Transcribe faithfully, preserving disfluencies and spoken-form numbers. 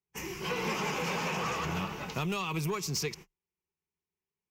I'm not, I was watching six...